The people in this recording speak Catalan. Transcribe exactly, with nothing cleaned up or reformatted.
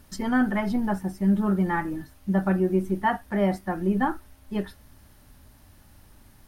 Funciona en règim de sessions ordinàries, de periodicitat preestablida i extraordinària.